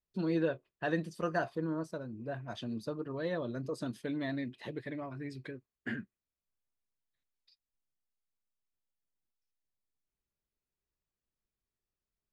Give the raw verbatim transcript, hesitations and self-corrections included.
اسمه ايه ده؟ هل انت اتفرجت على الفيلم مثلا ده عشان بسبب الروايه، ولا انت اصلا الفيلم يعني بتحب كريم عبد العزيز وكده؟